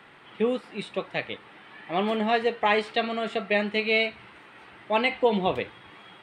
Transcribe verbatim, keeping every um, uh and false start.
Huge stock থাকে। আমার মনে হয় যে প্রাইসটা মনে হয় সব ব্র্যান্ড থেকে অনেক কম হবে।